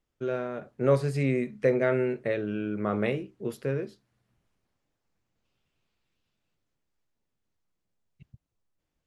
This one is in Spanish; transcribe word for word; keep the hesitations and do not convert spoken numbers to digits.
La, no sé si tengan el mamey ustedes.